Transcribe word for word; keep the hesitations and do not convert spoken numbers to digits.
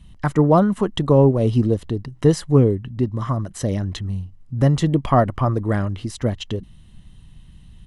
After one foot to go away he lifted, This word did Mahomet say unto me. Then to depart upon the ground he stretched it.